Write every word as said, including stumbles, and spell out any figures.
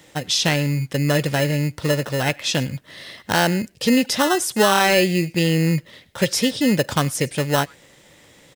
like shame than motivating political action. Um, can you tell us why you've been critiquing the concept of like